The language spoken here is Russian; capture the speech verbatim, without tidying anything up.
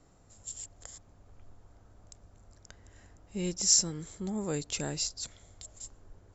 эдисон новая часть